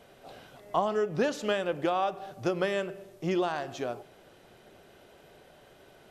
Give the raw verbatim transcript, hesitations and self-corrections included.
Honor this man of God, the man Elijah.